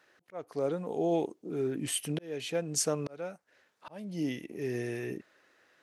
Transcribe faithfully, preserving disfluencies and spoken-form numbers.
toprakların o e, üstünde yaşayan insanlara hangi e,